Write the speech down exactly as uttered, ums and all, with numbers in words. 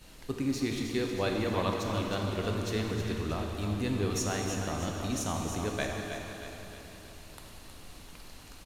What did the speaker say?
സാമ്പത്തിക ശേഷിക്ക് വലിയ വളർച്ച നൽകാൻ ദൃഢനിശ്ചയമെടുത്തിട്ടുള്ള ഇന്ത്യൻ വ്യവസായങ്ങൾക്കാണ് ഈ സാമ്പത്തിക പാക്കേജ്.